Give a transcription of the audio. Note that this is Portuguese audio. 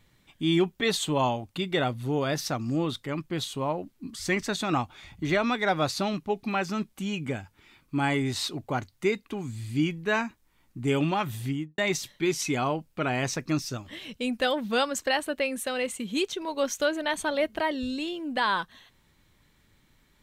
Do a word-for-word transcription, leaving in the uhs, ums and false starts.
E o pessoal que gravou essa música é um pessoal sensacional. Já é uma gravação um pouco mais antiga, mas o Quarteto Vida deu uma vida especial para essa canção. Então vamos, presta atenção nesse ritmo gostoso e nessa letra linda.